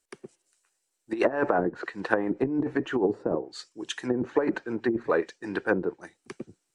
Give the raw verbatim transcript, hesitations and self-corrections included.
The airbags contain individual cells which can inflate and deflate independently.